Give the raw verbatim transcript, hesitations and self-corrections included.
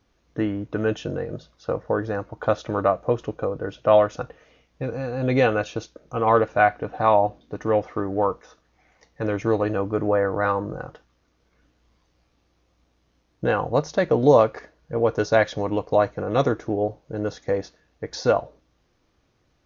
the dimension names. So for example, customer.postalcode, there's a dollar sign. And, and again, that's just an artifact of how the drill through works. And there's really no good way around that. Now, let's take a look at what this action would look like in another tool, in this case, Excel.